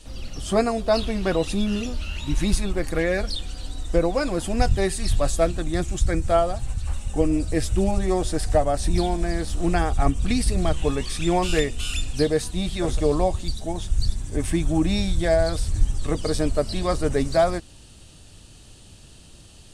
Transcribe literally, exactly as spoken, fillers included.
Suena un tanto inverosímil, difícil de creer, pero bueno, es una tesis bastante bien sustentada, con estudios, excavaciones, una amplísima colección de, de vestigios geológicos, eh, figurillas representativas de deidades.